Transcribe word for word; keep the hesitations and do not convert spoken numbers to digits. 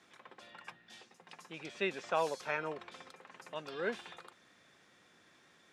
You can see the solar panel on the roof.